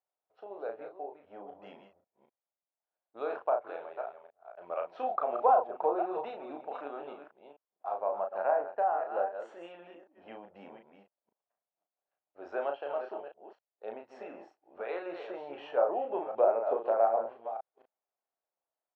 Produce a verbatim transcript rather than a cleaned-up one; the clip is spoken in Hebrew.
רצו להביא פה יהודים. לא אכפת להם היה. הם רצו כמובן שכל היהודים יהיו פה חילונים, אבל המטרה הייתה להציל יהודים. וזה מה שהם עשו. הם הצילו. ואלה שנשארו בארצות ערב